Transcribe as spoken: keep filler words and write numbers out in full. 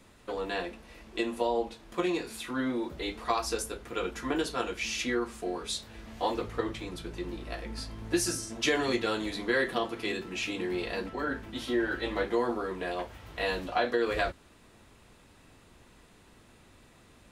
an egg involved putting it through a process that put a tremendous amount of shear force on the proteins within the eggs. This is generally done using very complicated machinery, and we're here in my dorm room now, and I barely have